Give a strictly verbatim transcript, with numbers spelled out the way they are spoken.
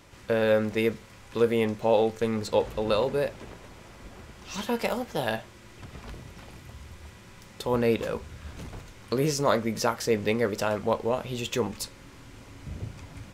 um, the Oblivion portal things up a little bit. How do I get up there? Tornado. At least it's not like the exact same thing every time. What? What? He just jumped.